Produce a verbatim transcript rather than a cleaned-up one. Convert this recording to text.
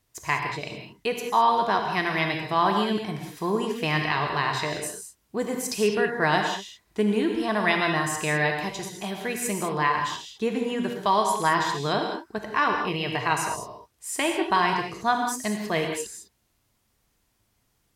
packaging. It's all about panoramic volume and fully fanned out lashes. With its tapered brush, the new Panorama Mascara catches every single lash, giving you the false lash look without any of the hassle. Say goodbye to clumps and flakes